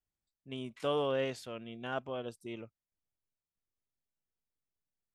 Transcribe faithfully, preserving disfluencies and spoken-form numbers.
ni todo eso, ni nada por el estilo.